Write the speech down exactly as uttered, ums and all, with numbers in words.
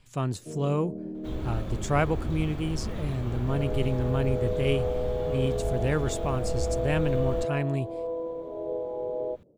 funds flow, uh, the tribal communities, and the money, getting the money that they need for their responses to them in a more timely